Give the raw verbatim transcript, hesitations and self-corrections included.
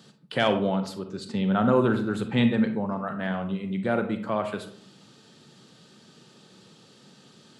Cal wants with this team. And I know there's there's a pandemic going on right now, and you and you got to be cautious.